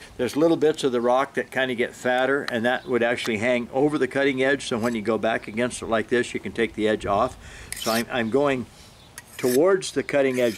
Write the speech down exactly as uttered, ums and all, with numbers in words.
There's little bits of the rock that kind of get fatter, and that would actually hang over the cutting edge, so when you go back against it like this, you can take the edge off. So I'm, I'm going towards the cutting edge